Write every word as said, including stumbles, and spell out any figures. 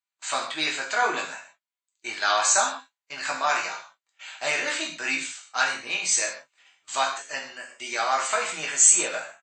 van twee vertroulinge, Elasa en Gemaria. Hy rig die brief aan die mense wat in die jaar vyf nege sewe